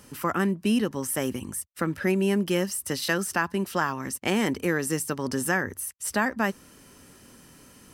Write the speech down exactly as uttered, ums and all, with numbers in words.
for unbeatable savings, from premium gifts to show-stopping flowers and irresistible desserts. Start by